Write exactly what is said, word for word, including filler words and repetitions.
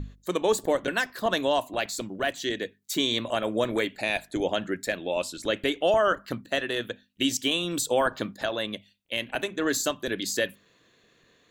for the most part, they're not coming off like some wretched team on a one-way path to one hundred ten losses. Like, they are competitive. These games are compelling. And I think there is something to be said